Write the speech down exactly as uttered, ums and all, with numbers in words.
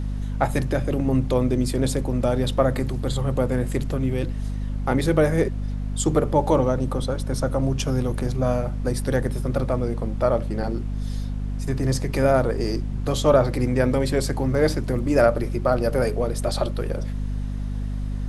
hacerte hacer un montón de misiones secundarias para que tu personaje pueda tener cierto nivel. A mí se me parece súper poco orgánico, ¿sabes? Te saca mucho de lo que es la, la historia que te están tratando de contar. Al final, si te tienes que quedar eh, dos horas grindeando misiones secundarias, se te olvida la principal, ya te da igual, estás harto ya.